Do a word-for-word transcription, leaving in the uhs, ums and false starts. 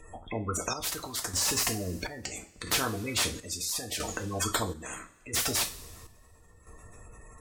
And with obstacles consistently impending, determination is essential in overcoming them. It's this